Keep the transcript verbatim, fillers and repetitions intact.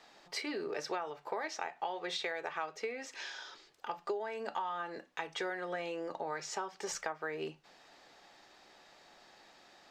Two as well, of course. I always share the how-tos of going on a journaling or self-discovery